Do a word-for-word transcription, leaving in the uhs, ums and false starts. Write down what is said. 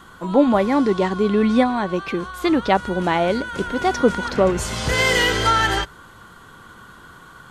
Un bon moyen de garder le lien avec eux. C'est le cas pour Maëlle et peut-être pour toi aussi.